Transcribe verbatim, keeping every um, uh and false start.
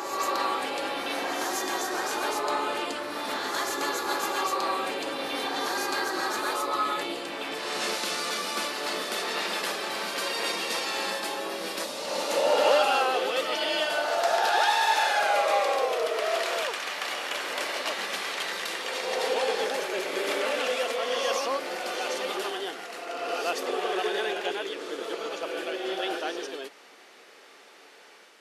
Las cinco de la mañana en Canarias. Yo creo que es la primera vez en treinta años que me...